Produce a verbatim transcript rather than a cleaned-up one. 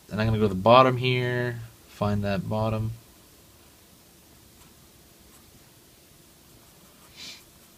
And I'm going to go to the bottom here, find that bottom.